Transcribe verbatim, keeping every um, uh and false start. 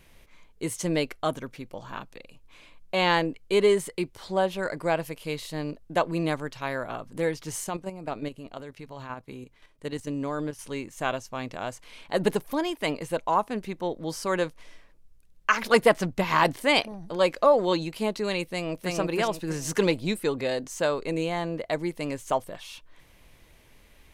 is to make other people happy. And it is a pleasure, a gratification that we never tire of. There's just something about making other people happy that is enormously satisfying to us. But the funny thing is that often people will sort of act like that's a bad thing. Mm. Like, oh, well, you can't do anything for somebody else because it's just going to make you feel good. So in the end, everything is selfish.